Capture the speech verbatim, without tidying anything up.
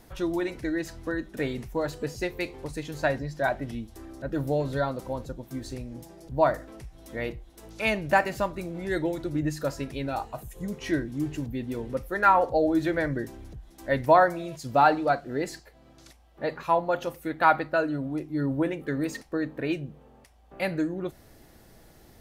you're willing to risk per trade for a specific position sizing strategy that revolves around the concept of using V A R, right? And that is something we are going to be discussing in a, a future YouTube video. But for now, always remember, right? V A R means value at risk, right? How much of your capital you're, you're willing to risk per trade, and the rule of